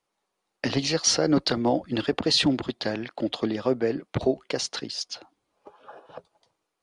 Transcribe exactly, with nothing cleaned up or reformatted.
Elle exerça notamment une répression brutale contre les rebelles pro-castristes.